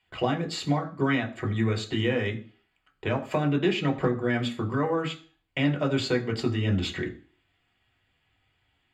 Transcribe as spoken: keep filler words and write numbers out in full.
Climate Smart grant from U S D A to help fund additional programs for growers and other segments of the industry.